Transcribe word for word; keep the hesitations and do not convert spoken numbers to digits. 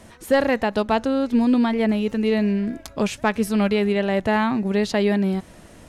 Zer eta topatu dut mundu mailan egiten diren ospakizun horiek direla eta gure saioan